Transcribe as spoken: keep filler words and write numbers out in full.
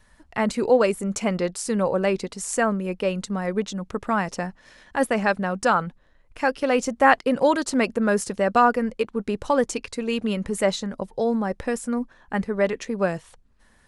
and who always intended sooner or later to sell me again to my original proprietor, as they have now done, calculated that, in order to make the most of their bargain, it would be politic to leave me in possession of all my personal and hereditary worth.